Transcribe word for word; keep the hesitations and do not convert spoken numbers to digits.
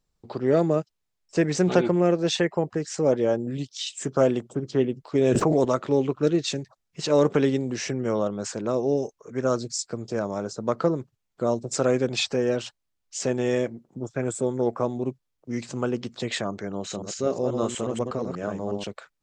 kuruyor ama işte bizim Aynen. takımlarda şey kompleksi var yani lig, Süper Lig, Türkiye Ligi çok odaklı oldukları için hiç Avrupa Ligi'ni düşünmüyorlar mesela. O birazcık sıkıntı ya maalesef. Bakalım Galatasaray'dan işte eğer seneye bu sene sonunda Okan Buruk büyük ihtimalle gidecek şampiyon olsanız da ondan sonra bakalım ya ne olacak.